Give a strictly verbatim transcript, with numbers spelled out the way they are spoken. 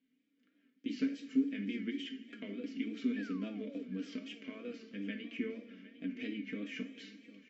Besides food and beverage outlets, it also has a number of massage parlours and manicure and pedicure shops.